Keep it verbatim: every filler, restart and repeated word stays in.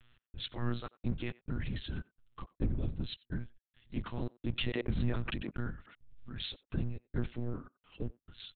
As far as I can gather, he said, calling about the spirit. You call it the K as the octave or something, therefore hopeless.